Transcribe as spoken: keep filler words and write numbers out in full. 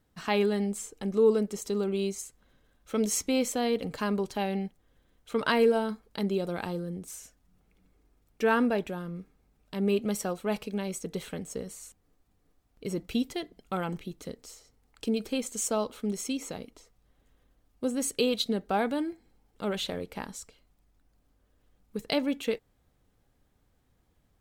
Highlands and Lowland distilleries, from the Speyside and Campbelltown, from Islay and the other islands. Dram by dram, I made myself recognise the differences. Is it peated or unpeated? Can you taste the salt from the seaside? Was this aged in a bourbon or a sherry cask? With every trip,